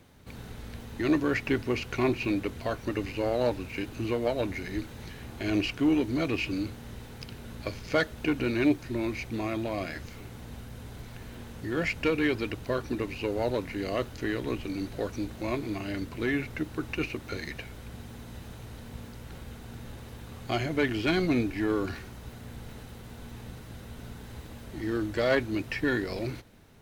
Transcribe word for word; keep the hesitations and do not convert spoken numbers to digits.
University of Wisconsin Department of Zoology, Zoology and School of Medicine affected and influenced my life. Your study of the Department of Zoology, I feel, is an important one, and I am pleased to participate. I have examined your, your guide material